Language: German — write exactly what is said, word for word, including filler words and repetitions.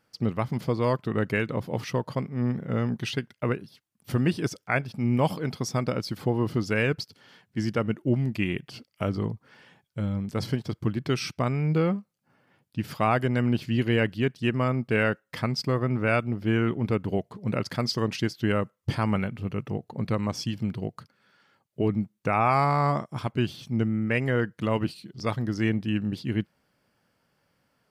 mit Waffen versorgt oder Geld auf Offshore-Konten ähm, geschickt. Aber ich, für mich ist eigentlich noch interessanter als die Vorwürfe selbst, wie sie damit umgeht. Also ähm, das finde ich das politisch Spannende. Die Frage nämlich, wie reagiert jemand, der Kanzlerin werden will, unter Druck? Und als Kanzlerin stehst du ja permanent unter Druck, unter massivem Druck. Und da habe ich eine Menge, glaube ich, Sachen gesehen, die mich irritieren.